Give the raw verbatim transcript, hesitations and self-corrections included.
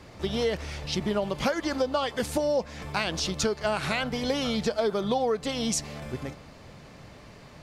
The year she'd been on the podium the night before, and she took a handy lead over Laura Dees with